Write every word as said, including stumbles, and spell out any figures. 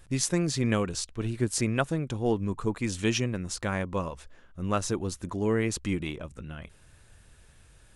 These things he noticed, but he could see nothing to hold Mukoki's vision in the sky above, unless it was the glorious beauty of the night.